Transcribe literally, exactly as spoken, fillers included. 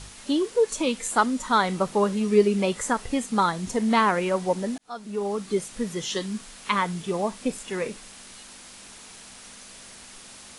He will take some time before he really makes up his mind to marry a woman of your disposition and your history.